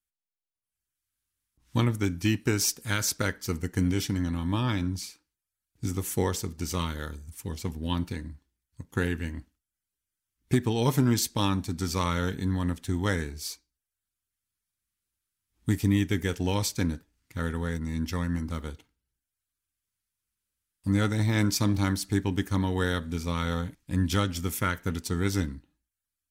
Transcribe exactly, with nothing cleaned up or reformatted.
One of the deepest aspects of the conditioning in our minds is the force of desire, the force of wanting, of craving. People often respond to desire in one of two ways. We can either get lost in it, carried away in the enjoyment of it. On the other hand, sometimes people become aware of desire and judge the fact that it's arisen.